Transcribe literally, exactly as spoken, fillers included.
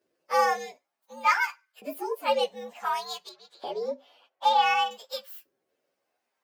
Um, not, this whole time I've been calling it Baby Tammy, and it's